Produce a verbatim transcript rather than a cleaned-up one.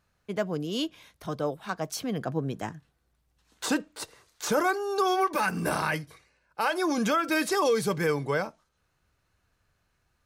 이다 보니 더더욱 화가 치미는가 봅니다. 저, 저런 놈을 봤나? 아니 운전을 도대체 어디서 배운 거야?